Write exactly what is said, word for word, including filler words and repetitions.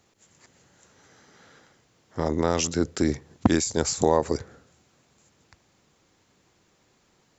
однажды ты песня славы